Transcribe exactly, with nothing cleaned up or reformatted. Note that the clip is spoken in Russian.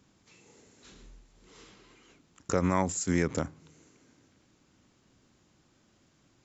канал света